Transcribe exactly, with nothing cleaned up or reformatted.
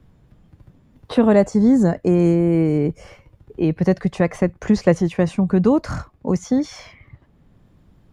Tu relativises et et peut-être que tu acceptes plus la situation que d'autres aussi?